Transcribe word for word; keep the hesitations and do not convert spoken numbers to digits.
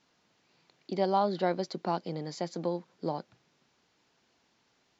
it allows drivers to park in an accessible lot